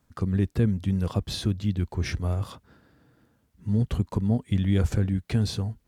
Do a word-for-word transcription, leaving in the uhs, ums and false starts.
comme les thèmes d'une rhapsodie de cauchemar, montre comment il lui a fallu quinze ans